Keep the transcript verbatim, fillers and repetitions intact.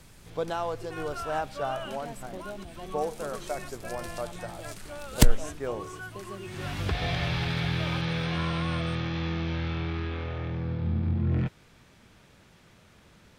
But now it's into a slap shot one time. Both are effective one-touch shots. They're skills.